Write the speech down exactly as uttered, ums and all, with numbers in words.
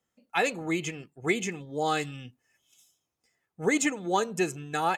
I think region region one region one does not